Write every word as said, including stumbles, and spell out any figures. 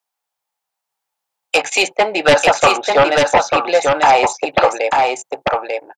Existen diversas Existen soluciones diversas posibles, soluciones a, este posibles a este problema.